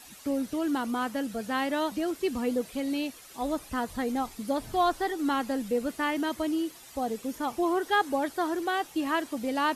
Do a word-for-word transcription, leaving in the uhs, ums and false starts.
Toll टोलमा मादल बजाएर देउसी भैलो खेल्ने अवस्था छैन, जसको असर मादल व्यवसायमा पनि परेको छ। पोहोरका वर्षहरूमा तिहारको बेला